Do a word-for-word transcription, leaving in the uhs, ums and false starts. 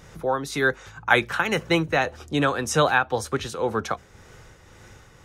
forums here. I kind of think that, you know, until Apple switches over to